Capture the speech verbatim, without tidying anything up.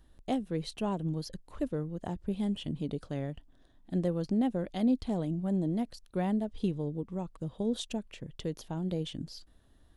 Every stratum was aquiver with apprehension, he declared, and there was never any telling when the next grand upheaval would rock the whole structure to its foundations.